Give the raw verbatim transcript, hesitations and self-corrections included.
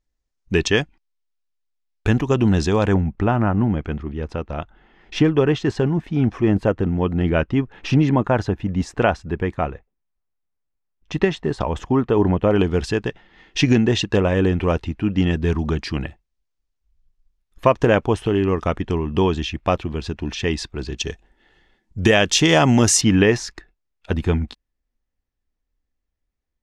De ce? Pentru că Dumnezeu are un plan anume pentru viața ta și El dorește să nu fii influențat în mod negativ și nici măcar să fii distras de pe cale. Citește sau ascultă următoarele versete și gândește-te la ele într-o atitudine de rugăciune. Faptele Apostolilor, capitolul douăzeci și patru, versetul șaisprezece. De aceea mă silesc, adică îmi